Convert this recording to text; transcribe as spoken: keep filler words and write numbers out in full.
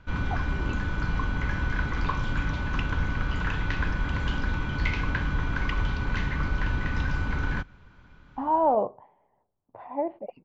Oh, perfect.